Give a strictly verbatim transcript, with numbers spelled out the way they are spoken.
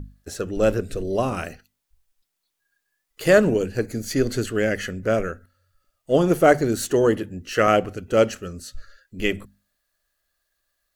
This had led him to lie. Kenwood had concealed his reaction better. Only the fact that his story didn't jibe with the Dutchman's gave